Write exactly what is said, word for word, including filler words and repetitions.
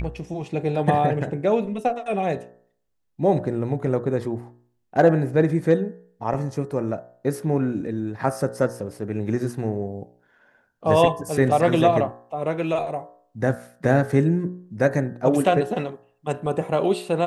ما تشوفوش، لكن لو مع مش متجوز مثلا عادي. ممكن ممكن لو كده اشوفه. انا بالنسبه لي في فيلم معرفش انت شفته ولا لا، اسمه ال- الحاسه السادسه، بس بالانجليزي اسمه ذا سيكس اه بتاع سينس، حاجه الراجل زي كده. الاقرع، بتاع الراجل الاقرع. ده ف- ده فيلم، ده كان طب اول استنى فيلم. استنى، ما, ما تحرقوش.